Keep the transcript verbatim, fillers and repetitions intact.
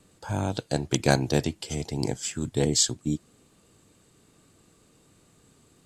part and began dedicating a few days a week